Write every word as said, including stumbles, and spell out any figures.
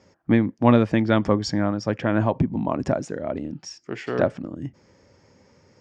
I mean, one of the things I'm focusing on is like trying to help people monetize their audience. For sure. Definitely.